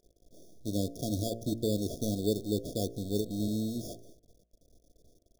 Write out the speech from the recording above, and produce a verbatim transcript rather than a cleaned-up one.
you know, kind of help people understand what it looks like and what it means.